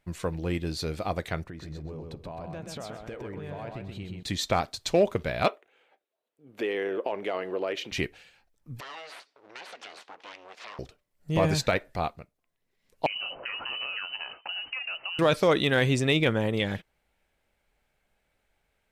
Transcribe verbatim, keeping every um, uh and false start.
from leaders of other countries in the world to Biden. That's right. That were inviting him to start to talk about their ongoing relationship. Those messages were being withheld yeah. by the State Department. I thought, you know, he's an egomaniac.